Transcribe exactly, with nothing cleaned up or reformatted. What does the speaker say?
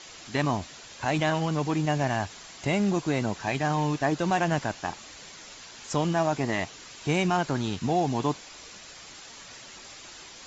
でも、階段を登りながら、天国への階段を歌い止まらなかった。そんなわけで、K マートにもう戻っ